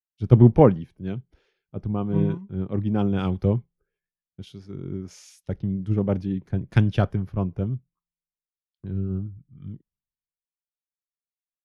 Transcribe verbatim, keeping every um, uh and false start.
że to był polift, nie? A tu mamy mhm. oryginalne auto, też z, z takim dużo bardziej kanciatym frontem.